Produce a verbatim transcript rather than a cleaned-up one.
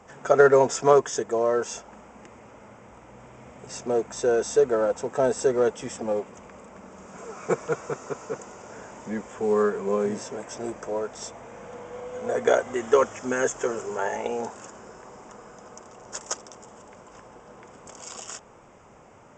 Cutter don't smoke cigars. He smokes uh, cigarettes. What kind of cigarettes you smoke? Newport, well, he smokes Newports. And I got the Dutch Masters, man.